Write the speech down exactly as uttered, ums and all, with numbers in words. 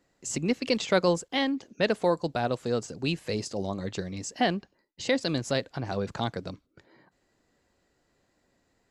significant struggles and metaphorical battlefields that we've faced along our journeys, and share some insight on how we've conquered them.